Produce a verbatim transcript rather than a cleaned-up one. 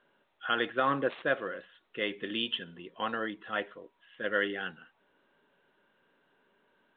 Alexander Severus gave the legion the honorary title Severiana.